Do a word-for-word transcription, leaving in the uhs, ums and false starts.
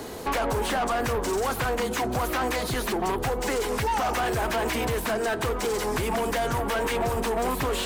Takushaba nubi wasange chupu wasange chisuma kope Babanda bandire sana tote Imunda luba ndi mundu munso